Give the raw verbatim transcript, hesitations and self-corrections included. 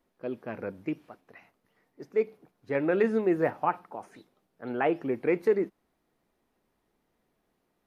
कल का रद्दी पत्र है। इसलिए journalism is a hot coffee and like literature is